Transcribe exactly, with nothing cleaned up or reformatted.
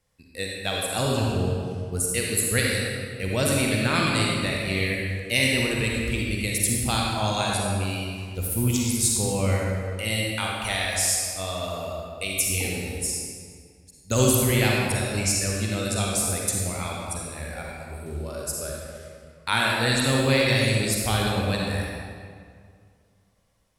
it, that was eligible was It Was Written. It wasn't even nominated that year, and it would have been competing against Tupac, All Eyes on Me, The Fugees, The Score, and Outkast's uh, A T Aliens. Those three albums at least. There, you know, there's obviously like two more albums in there. I don't know who it was, but I, there's no way that he was probably going to win that.